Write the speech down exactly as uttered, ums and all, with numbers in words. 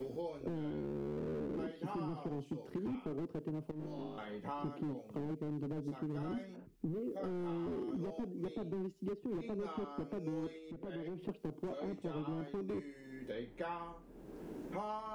C'est différents subtrilles pour retraiter l'information. Donc il travaille quand même de base depuis vraiment. Mais il n'y a pas, y a pas d'investigation, il n'y a pas d'enquête, il n'y a pas de, y a pas de recherche d'un point A pour arriver à un point B.